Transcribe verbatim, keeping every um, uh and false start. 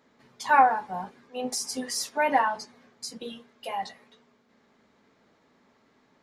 Tarava means to spread out, to be gathered.